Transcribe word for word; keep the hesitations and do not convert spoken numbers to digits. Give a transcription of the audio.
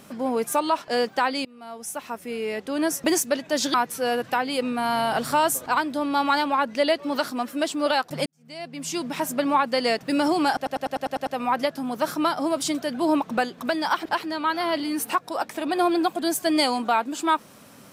ويتصلح التعليم والصحة في تونس. بالنسبة للتشغيلات التعليم الخاص عندهم معناها معدلات مضخمة، ما فماش مراقبة، الانتداب يمشيوا بحسب المعدلات، بما هما معدلاتهم مضخمة هما باش ينتدبوهم قبل قبلنا احنا احنا معناها اللي نستحقوا أكثر منهم نقعدوا نستناو من بعد، مش معقول.